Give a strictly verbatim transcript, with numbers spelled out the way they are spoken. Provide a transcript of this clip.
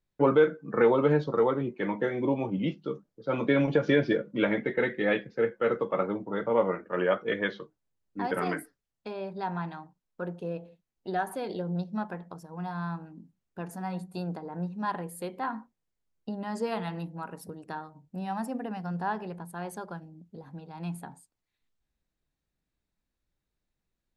revolver, revuelves eso, revuelves y que no queden grumos y listo. O sea, no tiene mucha ciencia y la gente cree que hay que ser experto para hacer un puré de papa, pero en realidad es eso, A literalmente. veces es la mano, porque lo hace la misma, per- o sea, una mm, persona distinta, la misma receta, y no llegan al mismo resultado. Mi mamá siempre me contaba que le pasaba eso con las milanesas.